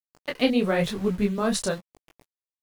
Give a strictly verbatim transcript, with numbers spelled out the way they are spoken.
At any rate, it would be most